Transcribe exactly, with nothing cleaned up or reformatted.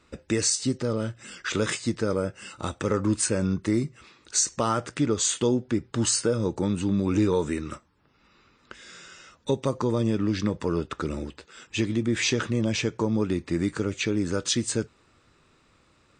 pěstitele, šlechtitele a producenty zpátky do stoupy pustého konzumu lihovin. Opakovaně dlužno podotknout, že kdyby všechny naše komodity vykročily za třicet